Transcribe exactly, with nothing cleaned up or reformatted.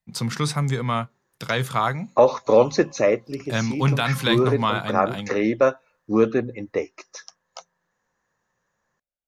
zum Schluss haben wir immer drei Fragen. Auch bronzezeitliche ähm, und dann vielleicht noch mal ein, ein Gräber wurden entdeckt.